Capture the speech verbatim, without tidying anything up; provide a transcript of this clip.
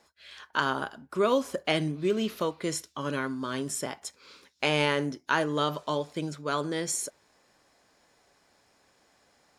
uh, growth and really focused on our mindset. And I love all things wellness.